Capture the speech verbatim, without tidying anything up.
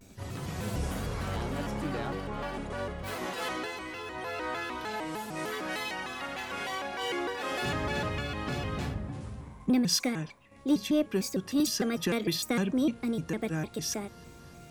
Let's do that. नमस्कार, लीजिए प्रस्तुत है समाचार विस्तार में अनीता बरार के साथ।